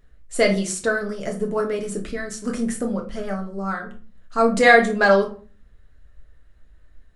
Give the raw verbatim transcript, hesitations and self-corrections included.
said he sternly as the boy made his appearance, looking somewhat pale and alarmed. "How dared you meddle